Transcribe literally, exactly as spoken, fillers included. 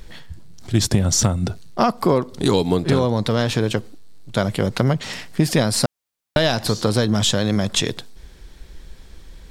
Christian Sand. Akkor jól mondtam. Jól mondtam elsőre, csak utána kivettem meg. Christian Sand lejátszotta az egymás elleni meccsét.